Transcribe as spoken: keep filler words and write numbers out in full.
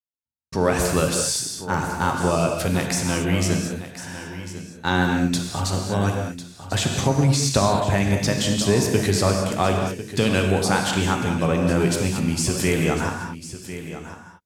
breathless at, at work for next to no reason. And I was like, well, I, I should probably start paying attention to this because I, I don't know what's actually happening, but I know it's making me severely unhappy.